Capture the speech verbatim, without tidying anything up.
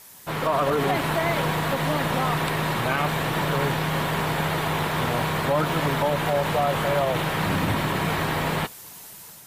Oh, what did it say? Mass, larger than golf ball size hail.